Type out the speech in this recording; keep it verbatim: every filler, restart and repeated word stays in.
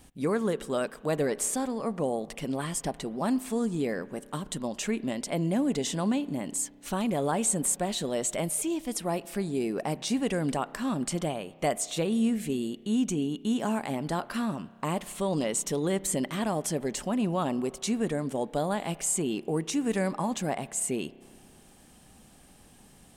Your lip look, whether it's subtle or bold, can last up to one full year with optimal treatment and no additional maintenance. Find a licensed specialist and see if it's right for you at Juvederm dot com today. That's J U V E D E R M dot com. Add fullness to lips in adults over twenty-one with Juvederm Volbella X C or Juvederm Ultra X C.